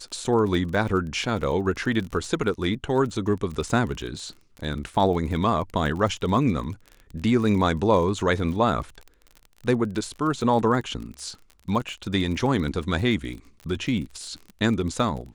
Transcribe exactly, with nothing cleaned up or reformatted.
sorely battered Shadow retreated precipitately towards a group of the savages, and following him up, I rushed among them, dealing my blows right and left. They would disperse in all directions, much to the enjoyment of Mehevi, the chiefs, and themselves.